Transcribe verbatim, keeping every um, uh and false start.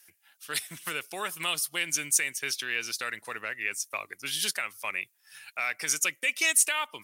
for for the fourth most wins in Saints history as a starting quarterback against the Falcons, which is just kind of funny because uh, it's like they can't stop him.